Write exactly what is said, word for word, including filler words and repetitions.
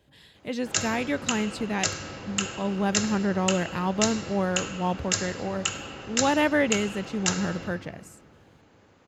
Is just guide your clients to that w eleven hundred dollar album or wall portrait or whatever it is that you want her to purchase.